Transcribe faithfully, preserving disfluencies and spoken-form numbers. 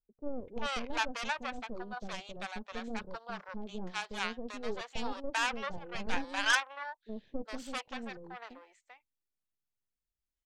que la tela ya está como feita, la tela está como rotita ya, entonces no sé si botarlo, si regalarlo, no sé qué hacer con él, ¿viste?